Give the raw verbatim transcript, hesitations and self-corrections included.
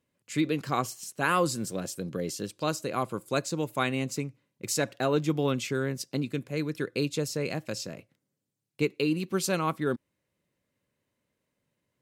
Treatment costs thousands less than braces, plus they offer flexible financing, accept eligible insurance, and you can pay with your H S A F S A. Get eighty percent off your